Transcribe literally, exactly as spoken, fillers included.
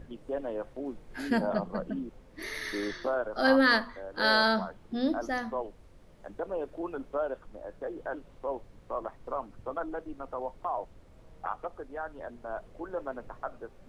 التي كان يفوز فيها الرئيس بفارق ألف صوت، عندما يكون الفارق مئتي ألف صوت لصالح ترامب، فما الذي نتوقعه؟ أعتقد يعني أن كل ما نتحدث